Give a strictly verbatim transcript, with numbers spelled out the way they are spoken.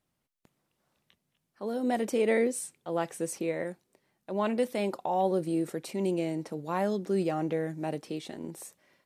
Hello, meditators. Alexis here. I wanted to thank all of you for tuning in to Wild Blue Yonder Meditations.